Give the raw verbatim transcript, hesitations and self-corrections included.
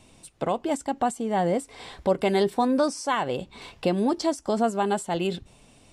propias capacidades, porque en el fondo sabe que muchas cosas van a salir